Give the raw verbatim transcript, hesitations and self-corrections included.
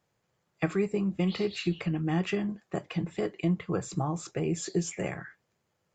Everything vintage you can imagine that can fit into a small space is there.